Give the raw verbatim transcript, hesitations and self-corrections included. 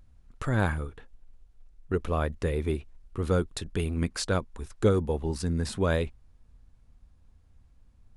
"Proud," replied Davy, provoked at being mixed up with Gobobbles in this way.